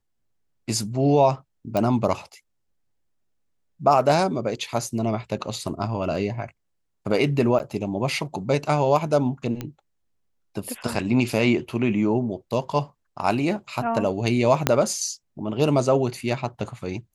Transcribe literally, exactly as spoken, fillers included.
اسبوع بنام براحتي. بعدها ما بقتش حاسس ان انا محتاج اصلا قهوه ولا اي حاجه. فبقيت دلوقتي لما بشرب كوبايه قهوه واحده ممكن تف- تفهم. تخليني فايق طول اليوم وبطاقه عاليه، حتى اه. لو هي واحده بس ومن غير ما ازود فيها حتى كافيين.